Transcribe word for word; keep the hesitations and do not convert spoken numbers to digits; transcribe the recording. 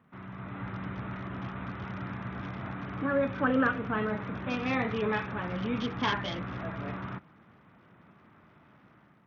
Now we have twenty mountain climbers to stay there and do your mountain climbers. You just tap in. Okay.